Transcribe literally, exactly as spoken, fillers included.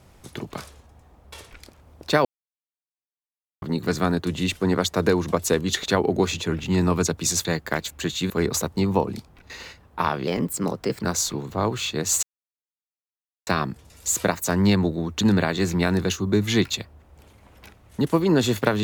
trupa. Ciało wezwany tu dziś, ponieważ Tadeusz Bacewicz chciał ogłosić rodzinie nowe zapisy S K K wprzeciw swojej ostatniej woli. A więc motyw nasuwał się sam. Sprawca nie mógł, w czym razie zmiany weszłyby w życie. Nie powinno się wprawdzie